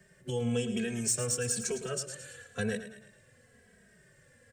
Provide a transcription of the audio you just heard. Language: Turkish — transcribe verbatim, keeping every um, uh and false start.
olmayı bilen insan sayısı çok az. Hani